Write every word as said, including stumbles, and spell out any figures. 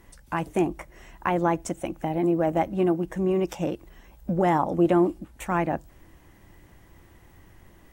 I think. I like to think that anyway, that, you know, we communicate well. We don't try to